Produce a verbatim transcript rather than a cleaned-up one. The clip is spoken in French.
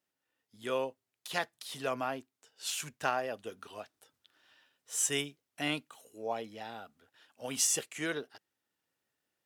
il y a quatre kilomètres sous terre de grottes. C'est incroyable. On y circule